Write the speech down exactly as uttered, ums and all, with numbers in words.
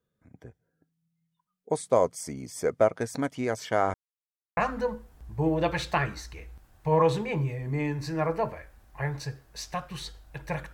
استاد سیس بر قسمتی از شهر Memorandum budapesztańskie, porozumienie międzynarodowe mające status traktatowego.